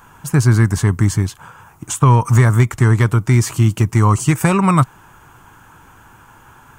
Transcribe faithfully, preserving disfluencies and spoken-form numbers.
στη συζήτηση επίσης στο διαδίκτυο για το τι ισχύει και τι όχι. Θέλουμε να